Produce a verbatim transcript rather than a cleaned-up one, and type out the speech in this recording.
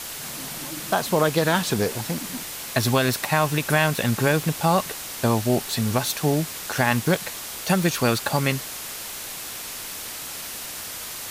That's what I get out of it, I think. As well as Calverley Grounds and Grosvenor Park, there are walks in Rust Hall, Cranbrook, Tunbridge Wells Common,